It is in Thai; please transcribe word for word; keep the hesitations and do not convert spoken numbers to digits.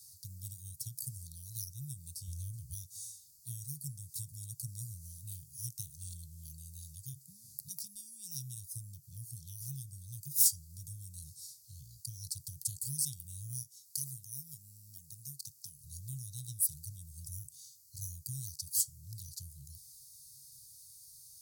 เป็นวิดีโอคลิปคุณหัวเราะยาวที่หนึ่งนาทีแล้วบอกว่าเออถ้าคุณดูคลิปนี้แล้วคุณไม่หัวเราะเนี่ยให้เตะเลยประมาณนี้นะแล้วก็ในคลิปนี้ไม่มีอะไรมีแต่คนแบบมาหัวเราะให้เราดูแล้วเราก็ขำไปด้วยนะก็อาจจะตอบโจทย์ข้อสี่นะว่าการหัวเราะเหมือนเหมือนเป็นโรคติดต่อนะเมื่อเราได้ยินเสียงคนอื่นหัวเราะเราก็อยากจะขำอยากจะหัวเราะ